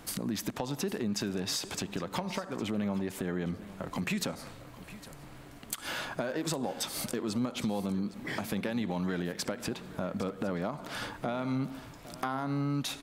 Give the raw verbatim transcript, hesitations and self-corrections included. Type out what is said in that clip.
at least deposited into this particular contract that was running on the Ethereum uh, computer. Uh, it was a lot. It was much more than I think anyone really expected, uh, but there we are. Um, and